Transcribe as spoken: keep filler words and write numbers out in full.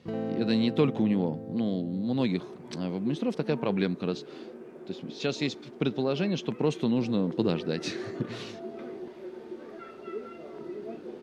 это не только у него, ну, у многих веб-администраторов такая проблема как раз. То есть сейчас есть предположение, что просто нужно подождать.